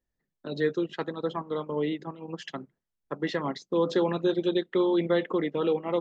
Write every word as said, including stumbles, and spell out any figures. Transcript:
আহ, যেহেতু স্বাধীনতা সংগ্রাম বা ওই ধরনের অনুষ্ঠান ছাব্বিশে মার্চ, তো হচ্ছে ওনাদের যদি একটু ইনভাইট করি তাহলে ওনারা